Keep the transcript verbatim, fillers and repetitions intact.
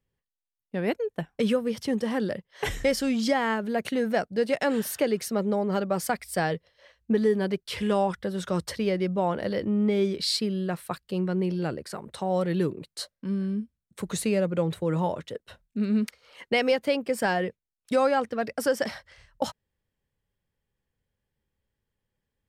Jag vet inte. Jag vet ju inte heller. Jag är så jävla kluven. Jag önskar liksom att någon hade bara sagt så här: Melina, det är klart att du ska ha tredje barn. Eller nej, chilla fucking vanilla liksom. Ta det lugnt. Mm. Fokusera på de två du har typ. Mm. Nej, men jag tänker så här. Jag har ju alltid varit... Alltså, så här, oh.